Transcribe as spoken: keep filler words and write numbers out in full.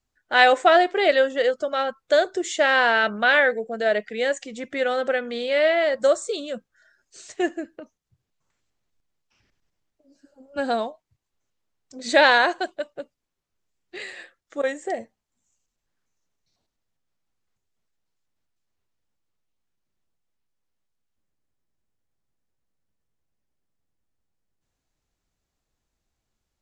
Ah, eu falei pra ele, eu, já- eu tomava tanto chá amargo quando eu era criança que dipirona pra mim é docinho. Não, já. Pois é.